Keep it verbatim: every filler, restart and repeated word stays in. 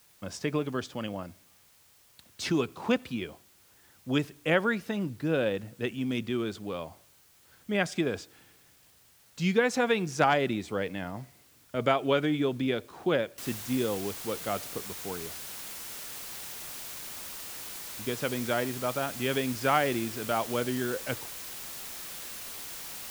Let's take a look at verse twenty-one. To equip you with everything good that you may do as well. Let me ask you this. Do you guys have anxieties right now about whether you'll be equipped to deal with what God's put before you? You guys have anxieties about that? Do you have anxieties about whether you're